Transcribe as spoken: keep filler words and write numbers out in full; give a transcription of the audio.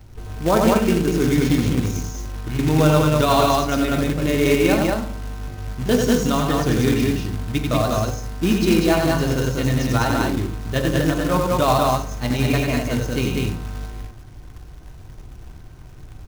What do you think the solution is? Removal of dogs from a particular area? This is not a solution because each area has a sustenance value, that is the number of dogs an area can sustain.